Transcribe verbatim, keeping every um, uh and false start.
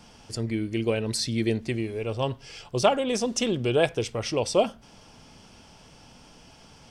Liksom Google går gjennom syv intervjuer og sånn. Og så er det jo litt sånn tilbud og etterspørsel også.